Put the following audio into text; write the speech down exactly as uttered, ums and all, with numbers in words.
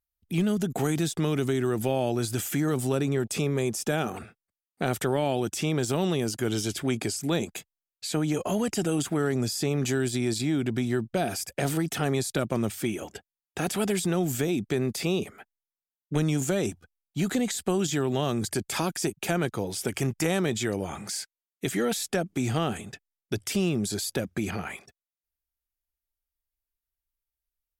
You know, the greatest motivator of all is the fear of letting your teammates down. After all, a team is only as good as its weakest link. So you owe it to those wearing the same jersey as you to be your best every time you step on the field. That's why there's no vape in team. When you vape, you can expose your lungs to toxic chemicals that can damage your lungs. If you're a step behind, the team's a step behind.